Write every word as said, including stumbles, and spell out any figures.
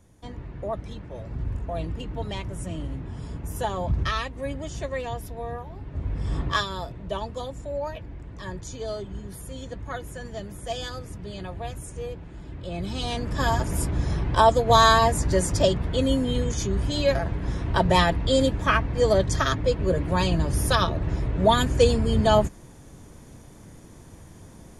or People, or in People magazine. So I agree with Sherelle Swirl. Uh, don't go for it until you see the person themselves being arrested in handcuffs. Otherwise, just take any news you hear about any popular topic with a grain of salt. One thing we know